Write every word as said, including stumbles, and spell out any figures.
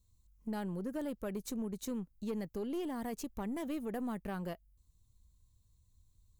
நான் முதுகலை படிச்சு முடிச்சும் என்ன தொல்லியல் ஆராய்ச்சி பண்ணவே விட மாட்றாங்க.